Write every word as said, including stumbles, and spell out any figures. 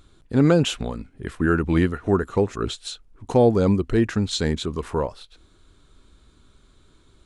An immense one, if we are to believe horticulturists, who call them the patron saints of the frost.